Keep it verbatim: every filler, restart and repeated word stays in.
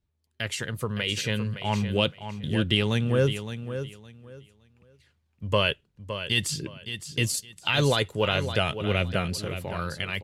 extra information, extra information on what on you're dealing you're with. Dealing with. But but it's but it's it's, it's I like what I I've like done what, what I've like done so far, so and I